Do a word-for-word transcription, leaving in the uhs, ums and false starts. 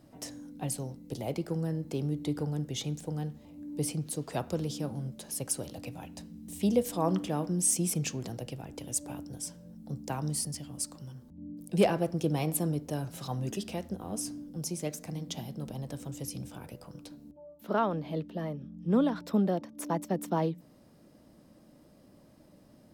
also Beleidigungen, Demütigungen, Beschimpfungen bis hin zu körperlicher und sexueller Gewalt. Viele Frauen glauben, sie sind schuld an der Gewalt ihres Partners und da müssen sie rauskommen. Wir arbeiten gemeinsam mit der Frau Möglichkeiten aus und sie selbst kann entscheiden, ob eine davon für sie in Frage kommt. Frauenhelpline null acht hundert zwei zwei zwei